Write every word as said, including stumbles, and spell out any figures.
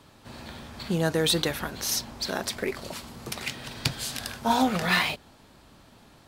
you know there's a difference. So that's pretty cool. All right.